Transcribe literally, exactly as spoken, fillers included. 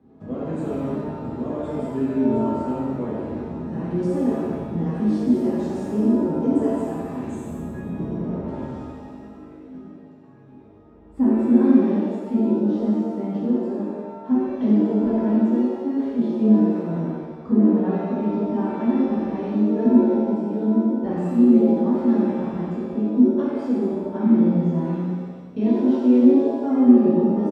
Nachrichten der Schusswegen und Insatzkreis. Sachsen-Anhalt, C D U-Chef Sven Schulze, hat eine Obergrenze für Flüchtlinge gefordert. Kommunalpolitiker einer Partei würden kritisieren, dass sie mit den Aufnahmekapazitäten absolut am Ende seien. Er verstehe nicht, warum die Bundes